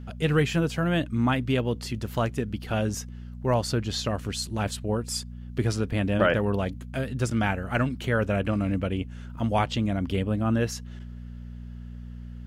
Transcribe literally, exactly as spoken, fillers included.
iteration of the tournament might be able to deflect it because we're also just Star for Live Sports because of the pandemic. Right. That we're like, uh, it doesn't matter. I don't care that I don't know anybody. I'm watching and I'm gambling on this.